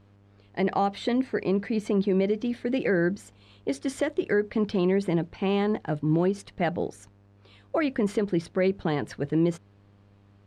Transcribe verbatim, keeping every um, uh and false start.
An option for increasing humidity for the herbs is to set the herb containers in a pan of moist pebbles, or you can simply spray plants with a mist.